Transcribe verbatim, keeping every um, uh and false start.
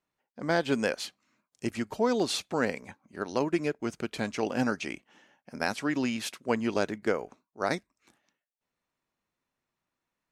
Imagine this. If you coil a spring, you're loading it with potential energy, and that's released when you let it go, right?